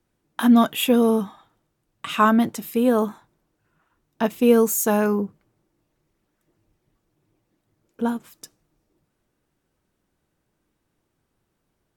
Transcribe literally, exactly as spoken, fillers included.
I'm not sure how I'm meant to feel. I feel so loved.